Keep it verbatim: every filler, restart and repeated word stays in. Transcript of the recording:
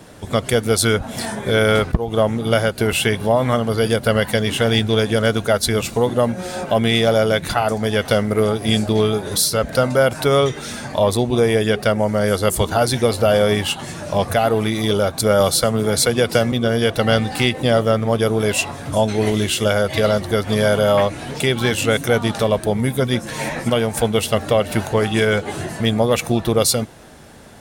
Kedvező program lehetőség van, hanem az egyetemeken is elindul egy olyan edukációs program, ami jelenleg három egyetemről indul szeptembertől. Az Óbudai Egyetem, amely az e fot házigazdája is, a Károli, illetve a Szemülvesz Egyetem. Minden egyetemen két nyelven, magyarul és angolul is lehet jelentkezni erre a képzésre, kredit alapon működik. Nagyon fontosnak tartjuk, hogy mind magas kultúra szempontjából,